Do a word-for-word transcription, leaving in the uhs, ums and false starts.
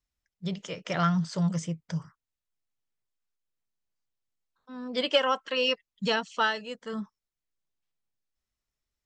Jadi kayak kayak langsung ke situ. Hmm, jadi kayak road trip Java gitu.